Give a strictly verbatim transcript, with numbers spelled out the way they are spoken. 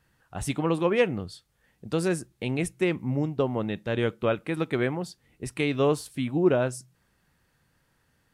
así como los gobiernos. Entonces, en este mundo monetario actual, ¿qué es lo que vemos? Es que hay dos figuras